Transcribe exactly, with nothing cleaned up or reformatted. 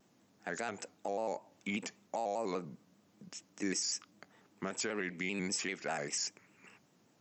I can't all eat all of this much of it being shaved ice.